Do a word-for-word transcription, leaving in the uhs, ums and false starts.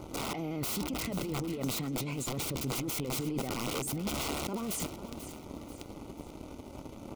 آه فيك تخبريه لي مشان نجهز غرفة الضيوف لتوليدة بعد إذنك؟ طبعا